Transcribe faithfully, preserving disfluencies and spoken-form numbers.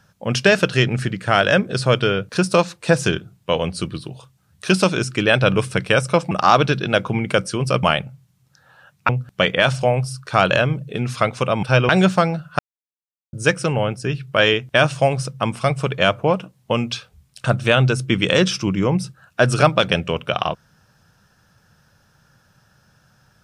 Und stellvertretend für die K L M ist heute Christoph Kessel bei uns zu Besuch. Christoph ist gelernter Luftverkehrskaufmann und arbeitet in der Kommunikations am Main. Bei Air France K L M in Frankfurt am Main. Angefangen hat sechsundneunzig bei Air France am Frankfurt Airport und hat während des B W L-Studiums als Rampagent dort gearbeitet.